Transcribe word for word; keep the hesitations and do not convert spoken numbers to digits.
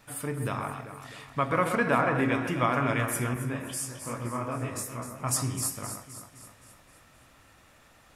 raffreddare, ma per raffreddare deve attivare la reazione inversa, quella che va da destra a sinistra.